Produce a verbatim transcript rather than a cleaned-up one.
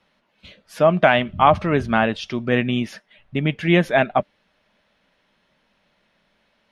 Some time after his marriage to Berenice, Demetrius and Apollonia